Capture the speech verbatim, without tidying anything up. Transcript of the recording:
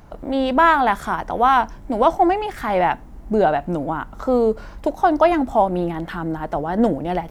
มีบ้างแหละค่ะแต่ว่าหนูว่าคงไม่มีใครแบบเบื่อแบบหนูอ่ะคือทุกคนก็ยังพอมีงานทำนะแต่ว่าหนูเนี่ยแหละ